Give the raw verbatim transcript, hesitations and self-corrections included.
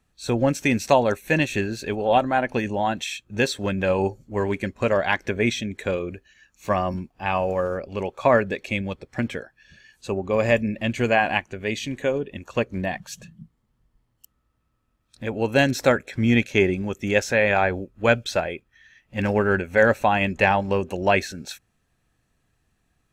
So once the installer finishes, it will automatically launch this window where we can put our activation code from our little card that came with the printer. So we'll go ahead and enter that activation code and click Next. It will then start communicating with the S A I website in order to verify and download the license.